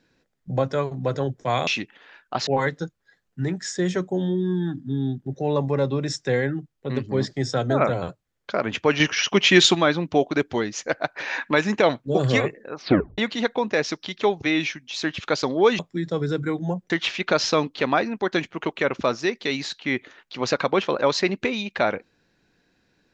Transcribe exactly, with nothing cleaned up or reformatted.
bater, bater um papo, As... porta, nem que seja como um, um, um colaborador externo, para depois, Uhum. quem sabe, Ah, entrar. cara, a gente pode discutir isso mais um pouco depois. Mas então, o que Aham. e o que que acontece? O que que eu vejo de certificação hoje? E talvez abrir alguma. Certificação que é mais importante para o que eu quero fazer, que é isso que, que você acabou de falar, é o C N P I, cara.